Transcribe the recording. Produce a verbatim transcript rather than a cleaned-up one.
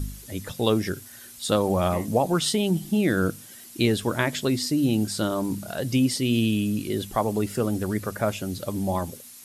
a closure. So uh, what we're seeing here is we're actually seeing some uh, D C is probably feeling the repercussions of Marvel.